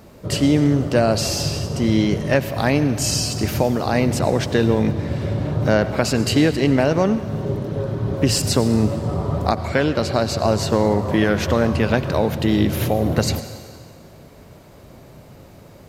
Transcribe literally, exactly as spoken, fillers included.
Team, das die F eins, die Formel eins Ausstellung äh, präsentiert in Melbourne bis zum April. Das heißt also, wir steuern direkt auf die Form, das